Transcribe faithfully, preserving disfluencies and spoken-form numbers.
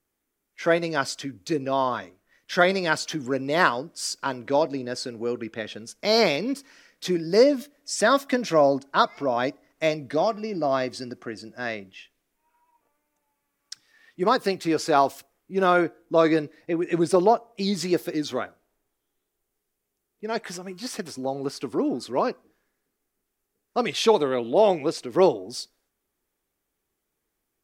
training us to deny, training us to renounce ungodliness and worldly passions, and to live self-controlled, upright, and godly lives in the present age. You might think to yourself, you know, Logan, it, it was a lot easier for Israel. You know, because, I mean, you just had this long list of rules, right? I mean, sure, there are a long list of rules,